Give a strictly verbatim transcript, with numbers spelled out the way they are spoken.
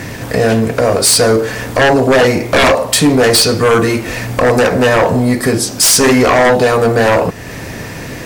And uh, so on the way up to Mesa Verde on that mountain, you could see all down the mountain